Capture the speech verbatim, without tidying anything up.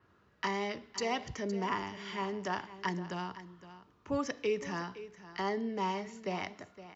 I dipped my hand and put it in my side.